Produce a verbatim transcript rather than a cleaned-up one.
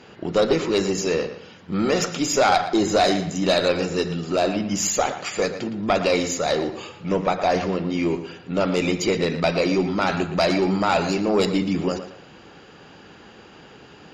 Vous entendez, frères et sœurs? Mais ce qui ça, Esaïe dit là dans verset douze là, il dit ça fait tout bagaille ça yo, non pas qu'à joindre yo, non mais l'Éternel bagaille yo mal, ba yo mal, non et délivrance.